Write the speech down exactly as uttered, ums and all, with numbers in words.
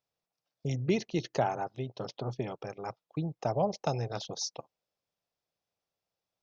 Il Birkirkara ha vinto il trofeo per la quinta volta nella sua storia.